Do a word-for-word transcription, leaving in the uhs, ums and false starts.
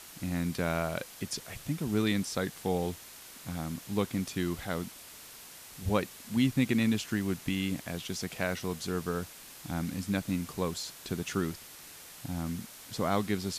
And uh, it's, I think, a really insightful um, look into how what we think an industry would be as just a casual observer um, is nothing close to the truth. Um, so Al gives us